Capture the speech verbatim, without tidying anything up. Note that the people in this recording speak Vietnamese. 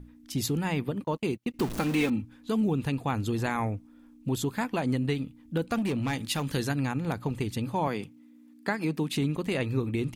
chỉ số này vẫn có thể tiếp tục tăng điểm do nguồn thanh khoản dồi dào. Một số khác lại nhận định đợt tăng điểm mạnh trong thời gian ngắn là không thể tránh khỏi. Các yếu tố chính có thể ảnh hưởng đến